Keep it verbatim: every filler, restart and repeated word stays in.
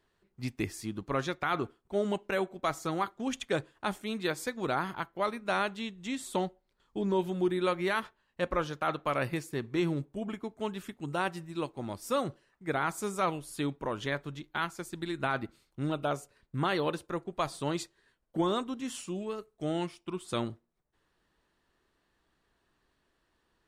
de ter sido projetado com uma preocupação acústica a fim de assegurar a qualidade de som. O novo Murilo Aguiar é projetado para receber um público com dificuldade de locomoção graças ao seu projeto de acessibilidade, uma das maiores preocupações quando de sua construção.